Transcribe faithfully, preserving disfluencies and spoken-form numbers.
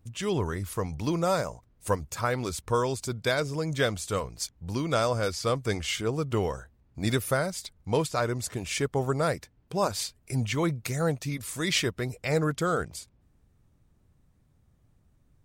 Jewelry from Blue Nile. From timeless pearls to dazzling gemstones, Blue Nile has something she'll adore. Need it fast? Most items can ship overnight. Plus, enjoy guaranteed free shipping and returns.